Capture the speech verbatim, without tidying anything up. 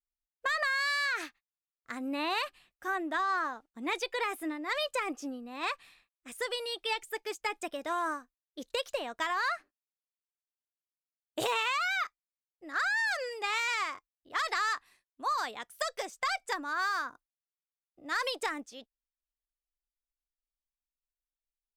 ママ！あんね、今度、同じクラスのナミちゃん家にね、遊びに行く約束したっちゃけど、行ってきてよかろ？えー、なんで？やだ！もう約束したっちゃもん！ナミちゃんち